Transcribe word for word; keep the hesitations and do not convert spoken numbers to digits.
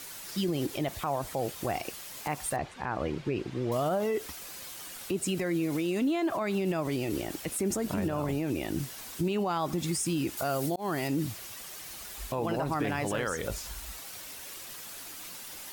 healing in a powerful way. X X Allie. Wait, what? It's either you reunion or you no reunion. It seems like you I know, know reunion. Meanwhile, did you see uh, Lauren, oh, one Lauren's of the harmonizers? Being hilarious.